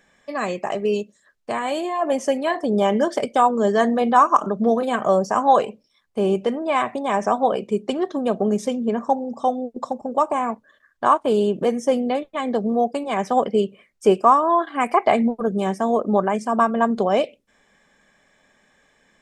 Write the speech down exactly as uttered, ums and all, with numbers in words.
Cái này tại vì cái bên Sinh á, thì nhà nước sẽ cho người dân bên đó họ được mua cái nhà ở xã hội, thì tính ra cái nhà xã hội thì tính cái thu nhập của người Sinh thì nó không không không không quá cao. Đó thì bên Sinh nếu như anh được mua cái nhà xã hội thì chỉ có hai cách để anh mua được nhà xã hội. Một là anh sau ba mươi lăm tuổi,